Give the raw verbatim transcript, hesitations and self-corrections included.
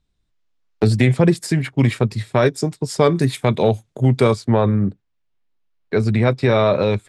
Also den fand ich ziemlich gut. Ich fand die Fights interessant. Ich fand auch gut, dass man, also die hat ja äh,